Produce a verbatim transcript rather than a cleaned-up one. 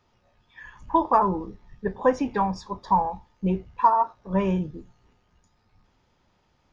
Pour Raoul, le président sortant n'est pas réélu.